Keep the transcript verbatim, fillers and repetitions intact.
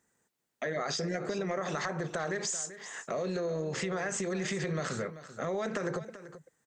ايوه، عشان انا كل ما اروح لحد بتاع لبس اقول له في مقاسي، يقول لي في في المخزن. هو انت اللي كنت